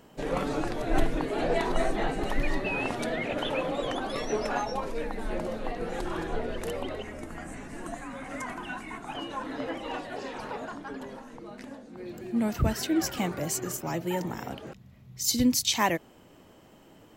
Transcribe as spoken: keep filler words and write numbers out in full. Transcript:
Northwestern's campus is lively and loud. Students chatter